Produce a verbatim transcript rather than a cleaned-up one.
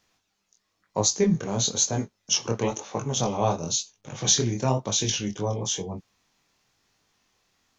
Els temples estan sobre plataformes elevades per facilitar el passeig ritual següent.